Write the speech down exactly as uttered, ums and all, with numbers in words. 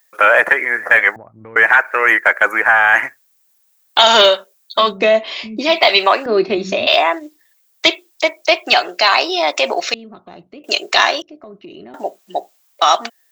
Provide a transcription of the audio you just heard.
Tớ lại thích xem cái bọn đôi Hattori cả Kazuha ấy. Ờ, ok. Như thế tại vì mỗi người thì sẽ tiếp tiếp tiếp nhận cái cái bộ phim hoặc là tiếp nhận cái cái câu chuyện đó một một ở